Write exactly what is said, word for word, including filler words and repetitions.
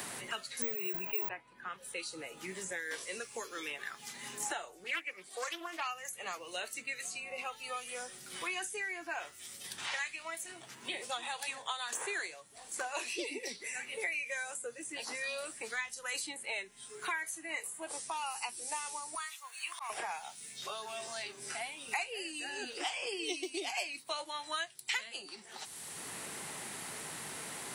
It helps community. We get back the compensation that you deserve in the courtroom and out. So we are giving forty-one dollars, and I would love to give it to you to help you on your, where your cereal go? Can I get one too? Yeah, it's going to help you on our cereal. So here you go. So this is you. Congratulations. And car accident, slip and fall after nine one one. Who you going to call? four one one. Hey. Hey. Hey. Hey. four one one. Hey.